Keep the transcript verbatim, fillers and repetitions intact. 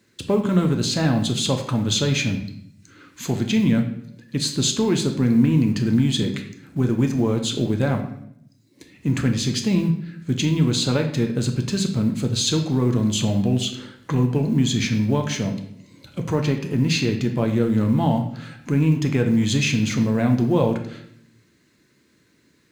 spoken over the sounds of soft conversation. For Virginia, it's the stories that bring meaning to the music, whether with words or without. In twenty sixteen, Virginia was selected as a participant for the Silk Road Ensemble's Global Musician Workshop, a project initiated by Yo-Yo Ma, bringing together musicians from around the world